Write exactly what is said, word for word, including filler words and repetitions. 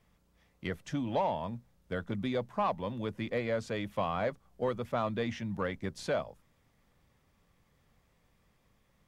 If too long, there could be a problem with the A S A five or the foundation brake itself.